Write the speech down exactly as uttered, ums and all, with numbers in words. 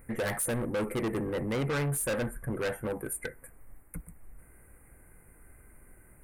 Jackson, located in the neighboring seventh Congressional District.